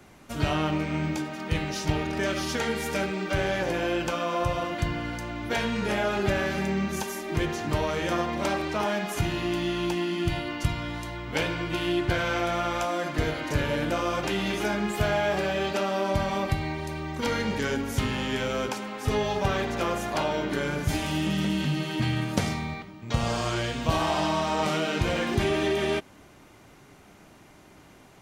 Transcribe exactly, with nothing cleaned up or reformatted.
Land im Schmuck der schönsten Wälder, wenn der längst mit neuer Pracht einzieht, wenn die Berge, Täler, Wiesen, Felder grün geziert, soweit das Auge sieht. Mein Waldeck